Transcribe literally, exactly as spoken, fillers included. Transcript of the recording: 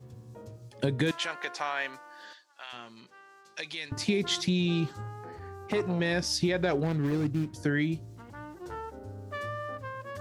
a good chunk of time. Um, again, T H T hit and miss. He had that one really deep three